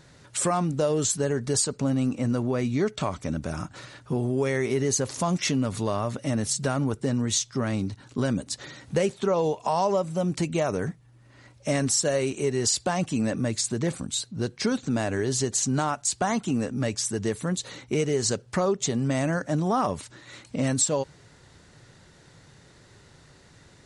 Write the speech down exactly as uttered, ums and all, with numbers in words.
from those that are disciplining in the way you're talking about, where it is a function of love and it's done within restrained limits. They throw all of them together and say it is spanking that makes the difference. The truth of the matter is it's not spanking that makes the difference. It is approach and manner and love. And so